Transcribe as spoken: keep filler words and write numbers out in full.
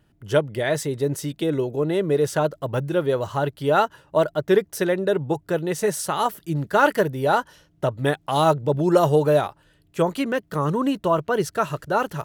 जब gas agency के लोगों ने मेरे साथ अभद्र व्यवहार किया और अतिरिक्त सिलेंडर बुक करने से साफ़ इनकार कर दिया तब मैं आग बबूला हो गया, क्योंकि मैं कानूनी तौर पर इसका हकदार था।